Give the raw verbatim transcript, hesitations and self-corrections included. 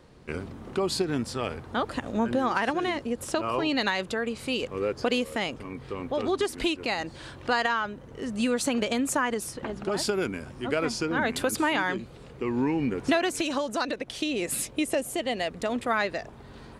Yeah. Go sit inside. Okay. Well, and Bill, I don't want to. It's so no? clean, and I have dirty feet. Oh, that's what do you think? Don't, don't, well, we'll just peek in. But um, you were saying the inside is. is Go what? sit in there. You okay. got to sit in. All right. There twist my arm. The, the room that's. Notice he holds onto the keys. He says, "Sit in it. Don't drive it."